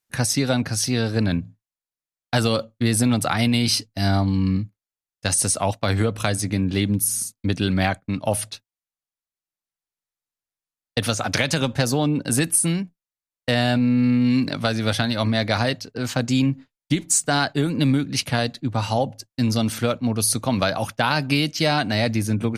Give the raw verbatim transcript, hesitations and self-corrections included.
Kassierer und Kassiererinnen. Also wir sind uns einig, ähm, dass das auch bei höherpreisigen Lebensmittelmärkten oft etwas adrettere Personen sitzen, ähm, weil sie wahrscheinlich auch mehr Gehalt äh, verdienen. Gibt's da irgendeine Möglichkeit, überhaupt in so einen Flirtmodus zu kommen? Weil auch da gilt ja, naja, die sind logisch